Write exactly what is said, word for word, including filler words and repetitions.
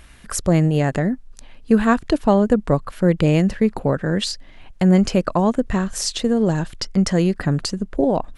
explained the other. You have to follow the brook for a day and three quarters, and then take all the paths to the left until you come to the pool.